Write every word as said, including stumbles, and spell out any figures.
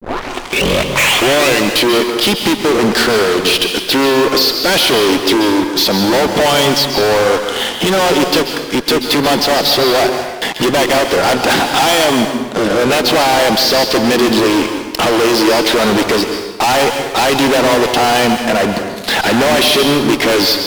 Trying to keep people encouraged through, especially through some low points, or, you know, you took you took two months off, so what? Get back out there. I, I am, and that's why I am self-admittedly a lazy ultra runner, because I I do that all the time, and I I know I shouldn't, because